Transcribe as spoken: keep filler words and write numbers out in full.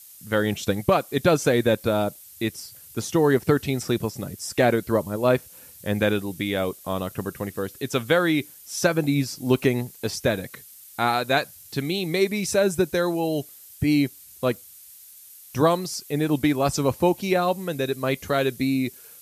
very interesting. But it does say that uh, it's the story of thirteen sleepless nights scattered throughout my life, and that it'll be out on October twenty-first. It's a very seventies-looking aesthetic. Uh, that, to me, maybe says that there will be, like, drums, and it'll be less of a folky album, and that it might try to be